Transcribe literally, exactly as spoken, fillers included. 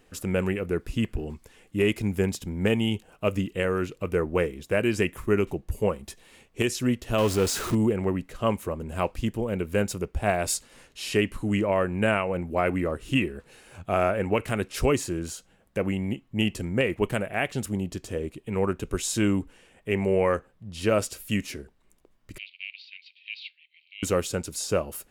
the memory of their people, yea, convinced many of the errors of their ways. That is a critical point. History tells us who and where we come from and how people and events of the past shape who we are now and why we are here, uh, and what kind of choices that we ne- need to make, what kind of actions we need to take in order to pursue a more just future. Because without a sense of history, we lose our sense of self.